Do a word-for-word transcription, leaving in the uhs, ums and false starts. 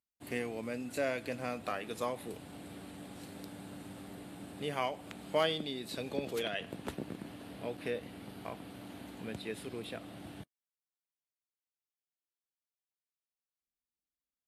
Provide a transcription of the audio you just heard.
OK， 我们再跟他打一个招呼。你好，欢迎你成功回来。OK， 好，我们结束录像。